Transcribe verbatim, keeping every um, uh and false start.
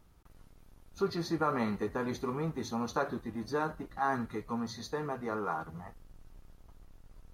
Successivamente tali strumenti sono stati utilizzati anche come sistema di allarme.